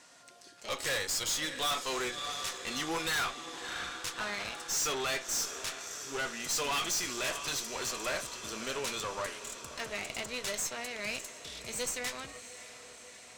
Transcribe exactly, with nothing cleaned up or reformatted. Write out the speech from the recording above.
Okay, so she's blindfolded, and you will now Alright. select whoever you... So obviously left is, is a left, there's a middle, and there's a right. Okay, I do this way, right? Is this the right one?